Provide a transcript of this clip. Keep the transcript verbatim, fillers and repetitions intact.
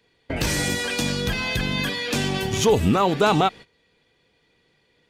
Jornal da Ma...